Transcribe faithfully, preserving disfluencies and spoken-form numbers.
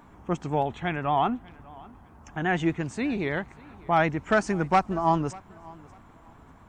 First of all, turn it on. And as you can see here, by depressing the button on the